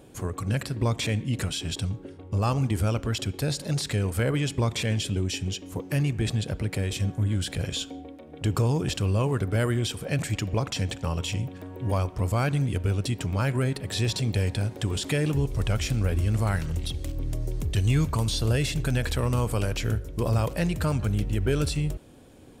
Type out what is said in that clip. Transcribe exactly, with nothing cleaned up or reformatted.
for a connected blockchain ecosystem, allowing developers to test and scale various blockchain solutions for any business application or use case. The goal is to lower the barriers of entry to blockchain technology while providing the ability to migrate existing data to a scalable production-ready environment. The new Constellation connector on Overledger will allow any company the ability